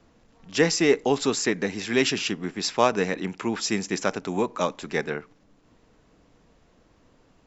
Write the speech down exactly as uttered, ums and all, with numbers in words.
Jesse also said that his relationship with his father had improved since they started to work out together.